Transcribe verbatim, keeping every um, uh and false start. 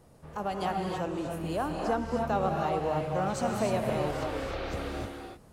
A banyar-nos al migdia ja em portàvem l'aigua, però no se'n feia prou.